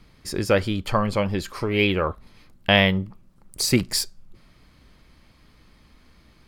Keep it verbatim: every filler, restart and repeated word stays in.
is that he turns on his creator and seeks